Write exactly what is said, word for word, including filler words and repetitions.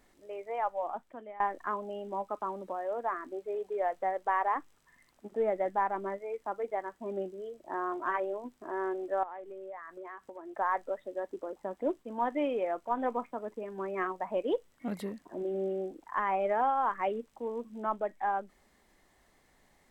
ले चाहिँ अब अस्ट्रेलिया आउने मौका पाउनु भयो र हामी चाहिँ दुई हजार बाह्र दुई हजार बाह्रमा चाहिँ सबैजना फ्यामिली आयौँ र अहिले हामी आएको भनेको आठ वर्ष जति भइसक्यो। म चाहिँ पन्ध्र वर्षको थिएँ म यहाँ आउँदाखेरि। अनि आएर हाई स्कुल नब